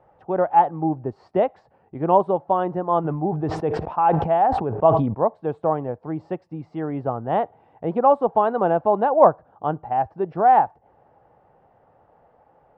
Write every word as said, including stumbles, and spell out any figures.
Twitter at Move the Sticks. You can also find him on the Move the Sticks podcast with Bucky Brooks. They're starting their three sixty series on that. And you can also find them on N F L Network on Path to the Draft.